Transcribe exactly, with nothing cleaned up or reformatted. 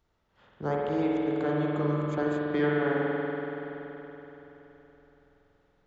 нагиев на каникулах часть первая